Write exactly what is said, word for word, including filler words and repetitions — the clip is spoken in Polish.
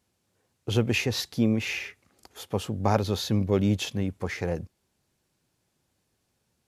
żeby się z kimś w sposób bardzo symboliczny i pośredni